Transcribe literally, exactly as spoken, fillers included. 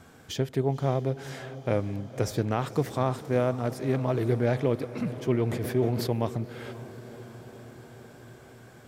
Beschäftigung habe, ähm, dass wir nachgefragt werden als ehemalige Bergleute, Entschuldigung, hier Führung zu machen.